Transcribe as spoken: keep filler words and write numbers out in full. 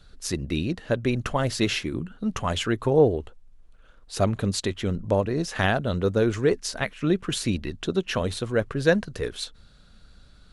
It indeed had been twice issued and twice recalled. Some constituent bodies had, under those writs, actually proceeded to the choice of representatives.